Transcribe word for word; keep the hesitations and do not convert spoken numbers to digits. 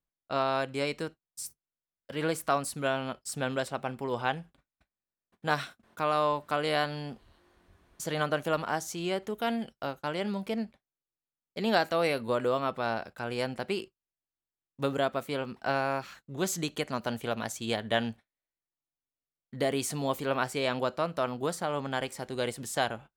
Eee, dia itu s rilis tahun sembilan sembilan belas delapan puluhan. Nah, kalau kalian sering nonton film Asia tuh kan, eee, kalian mungkin ini nggak tahu ya gua doang apa kalian, tapi beberapa film eee, gue sedikit nonton film Asia dan dari semua film Asia yang gua tonton, gue selalu menarik satu garis besar.